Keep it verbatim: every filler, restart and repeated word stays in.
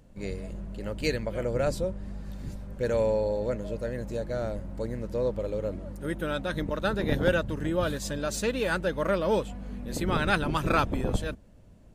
Que, que no quieren bajar los brazos, pero bueno, yo también estoy acá poniendo todo para lograrlo. Tuviste una ventaja importante que es ver a tus rivales en la serie antes de correr la voz, y encima ganás la más rápida, o sea...